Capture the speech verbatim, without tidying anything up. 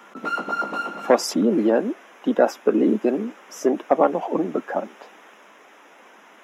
Fossilien, die das belegen, sind aber noch unbekannt.